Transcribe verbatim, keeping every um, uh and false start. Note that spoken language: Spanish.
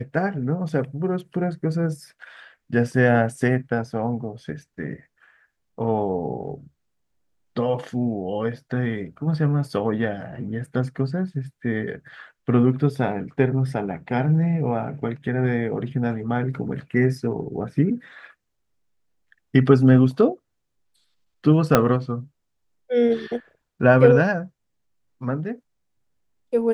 tal, ¿no? O sea, puras, puras cosas, ya sea setas, hongos, este, o tofu, o este, ¿cómo se llama? Soya y estas cosas, este, productos alternos a la carne o a cualquiera de origen animal, como el queso o así. Y pues me gustó, estuvo sabroso. Mm, La qué bueno, verdad, mande. qué